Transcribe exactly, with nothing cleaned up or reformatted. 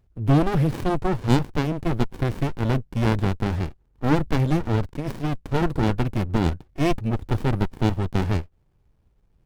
دونوں حصوں کو ہاف ٹائم کے وقفے سے الگ کیا جاتا ہے اور پہلے اور تیسرے تھرڈ کوارٹر کے بعد ایک مختصر وقفہ ہوتا ہے۔